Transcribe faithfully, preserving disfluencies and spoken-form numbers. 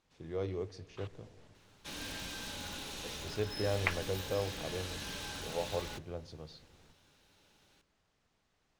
في اليو اي يو اكس في شركه، بس سبت يعني المجال ده وحاليا هو حوار الفريلانس بس.